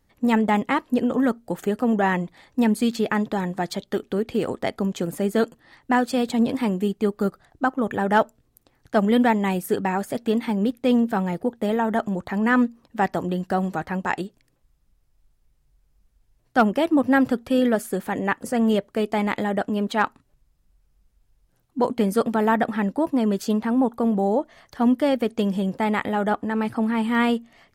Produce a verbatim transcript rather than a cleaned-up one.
nhằm đàn áp những nỗ lực của phía công đoàn nhằm duy trì an toàn và trật tự tối thiểu tại công trường xây dựng, bao che cho những hành vi tiêu cực, bóc lột lao động. Tổng liên đoàn này dự báo sẽ tiến hành meeting vào Ngày Quốc tế Lao động một tháng năm và tổng đình công vào tháng bảy. Tổng kết một năm thực thi luật xử phạt nặng doanh nghiệp gây tai nạn lao động nghiêm trọng. Bộ Tuyển dụng và Lao động Hàn Quốc ngày mười chín tháng một công bố thống kê về tình hình tai nạn lao động năm hai không hai hai.